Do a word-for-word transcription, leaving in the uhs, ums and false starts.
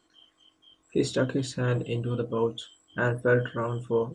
He stuck his hand into the pouch and felt round for